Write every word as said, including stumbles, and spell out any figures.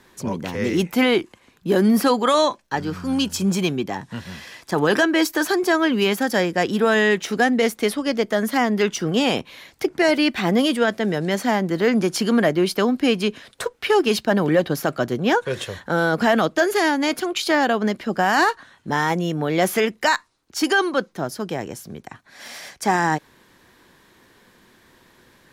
네, 이틀 연속으로 아주 흥미진진입니다. 자, 월간 베스트 선정을 위해서 저희가 일월 주간 베스트에 소개됐던 사연들 중에 특별히 반응이 좋았던 몇몇 사연들을 이제 지금은 라디오 시대 홈페이지 투표 게시판에 올려뒀었거든요. 그렇죠. 어, 과연 어떤 사연에 청취자 여러분의 표가 많이 몰렸을까? 지금부터 소개하겠습니다. 자.